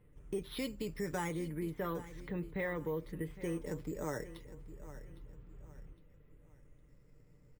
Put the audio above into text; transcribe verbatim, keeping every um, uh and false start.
It should be provided results comparable to the state of the art.